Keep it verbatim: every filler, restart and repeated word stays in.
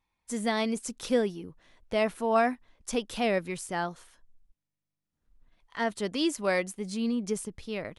design is to kill you. Therefore, take care of yourself." After these words, the genie disappeared.